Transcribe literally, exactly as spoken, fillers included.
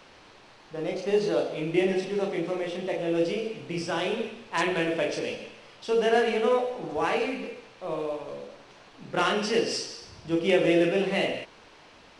The next is uh, Indian Institute of Information Technology, Design and Manufacturing. So there are, you know, wide uh, branches जो कि available हैं.